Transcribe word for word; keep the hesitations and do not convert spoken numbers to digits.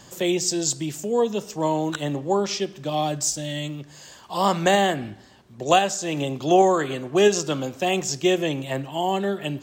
faces before the throne and worshipped God, saying, Amen. Blessing and glory and wisdom and thanksgiving and honor and